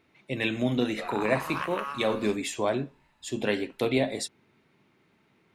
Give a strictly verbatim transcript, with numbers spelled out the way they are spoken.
En el mundo discográfico y audiovisual, su trayectoria es